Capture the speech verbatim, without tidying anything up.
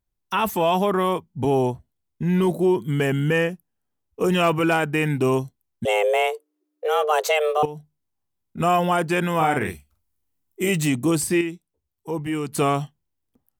Afọ ọhụrụ bụ nnukwu mmemme onye ọbụla dị ndụ na-eme n'ụbọchị mbụ n'ọnwa Jenụwarị iji gosi obi ụtọ